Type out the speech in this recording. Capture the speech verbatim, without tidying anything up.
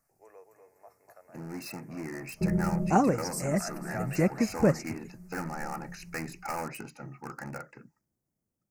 In recent years, technology Always ask objective questions. Thermionic space power systems were conducted.